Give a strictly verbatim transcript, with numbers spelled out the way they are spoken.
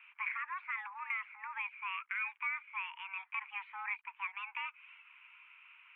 Dejamos algunas nubes eh, altas eh, en el tercio sur especialmente.